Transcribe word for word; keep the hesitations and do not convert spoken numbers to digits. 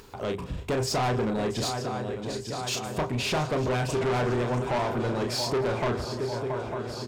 like get inside them and like just, like, just, just fucking shotgun blast the driver to get one car off and then like stick that hard.